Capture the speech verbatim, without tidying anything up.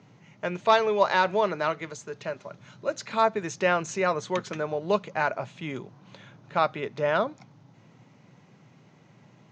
And finally, we'll add one, and that'll give us the tenth one. Let's copy this down, see how this works, and then we'll look at a few. Copy it down.